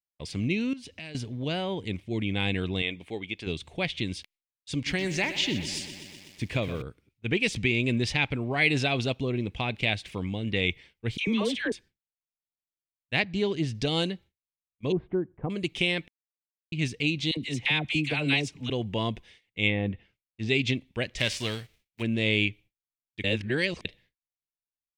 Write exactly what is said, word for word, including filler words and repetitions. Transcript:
Some news as well in forty-niner land before we get to those questions. Some transactions to cover. The biggest being, and this happened right as I was uploading the podcast for Monday, Raheem Mostert. That deal is done. Mostert coming to camp. His agent is happy, got a nice little bump, and his agent, Brett Tessler, when they